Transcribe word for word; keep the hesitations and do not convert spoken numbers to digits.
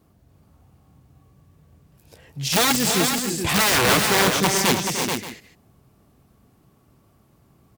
Jesus' power, for what you see.